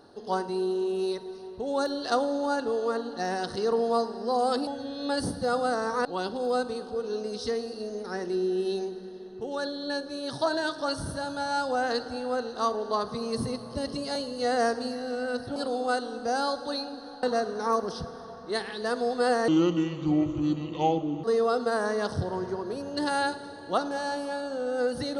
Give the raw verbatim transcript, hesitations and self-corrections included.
قدير هو الأول والآخر والظاهر ثم استوى وهو بكل شيء عليم هو الذي خلق السماوات والأرض في ستة أيام ثم والباطن على العرش يعلم ما يلج في الأرض وما يخرج منها وما ينزل